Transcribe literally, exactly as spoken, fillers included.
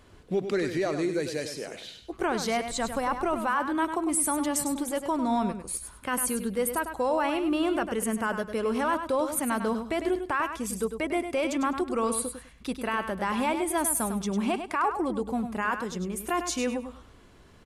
como prevê a lei das S As. O projeto já foi aprovado na Comissão de Assuntos Econômicos. Cacildo destacou a emenda apresentada pelo relator, senador Pedro Taques, do P D T de Mato Grosso, que trata da realização de um recálculo do contrato administrativo